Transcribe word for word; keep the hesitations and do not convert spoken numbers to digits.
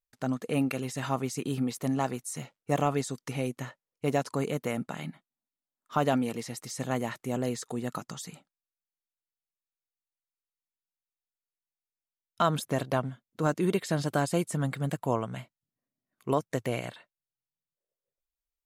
enkeli se havisi ihmisten lävitse ja ravisutti heitä ja jatkoi eteenpäin. Hajamielisesti se räjähti ja leiskui ja katosi. Amsterdam, tuhatyhdeksänsataaseitsemänkymmentäkolme. Lotte Teer.